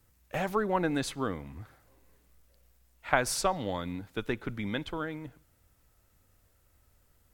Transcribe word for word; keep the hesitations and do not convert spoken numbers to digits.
Everyone in this room has someone that they could be mentoring